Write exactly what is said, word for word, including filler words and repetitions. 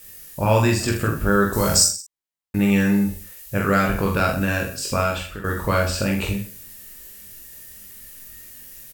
all these different prayer requests in at radical dot net slash prayer requests. I